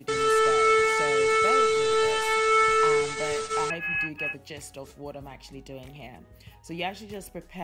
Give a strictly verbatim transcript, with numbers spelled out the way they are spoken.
So bear with this, um, but I hope you do get the gist of what I'm actually doing here. So you actually just prepare